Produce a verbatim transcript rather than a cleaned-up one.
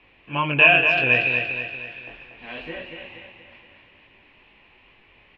Mom and Dad's today. That's it.